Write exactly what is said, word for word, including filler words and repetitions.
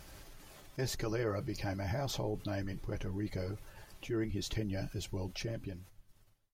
Escalera became a household name in Puerto Rico during his tenure as world champion.